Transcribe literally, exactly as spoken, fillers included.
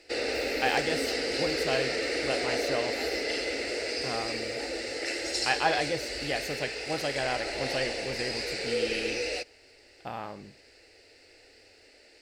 I, I guess once I let myself, um, I, I, I guess, yeah, so it's like, once I got out of, once I was able to be, um,